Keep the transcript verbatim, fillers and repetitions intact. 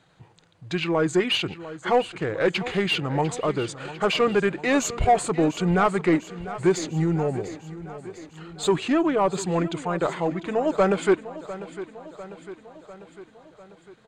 Digitalization, healthcare, education, amongst others, have shown that it is possible to navigate this new normal. So here we are this morning to find out how we can all benefit